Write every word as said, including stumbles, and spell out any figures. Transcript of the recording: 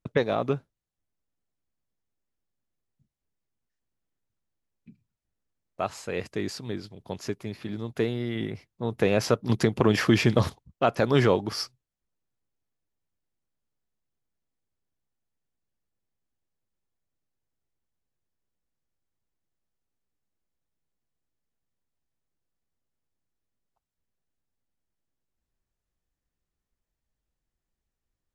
pegada. Tá certo, é isso mesmo. Quando você tem filho, não tem, não tem essa, não tem por onde fugir, não. Até nos jogos.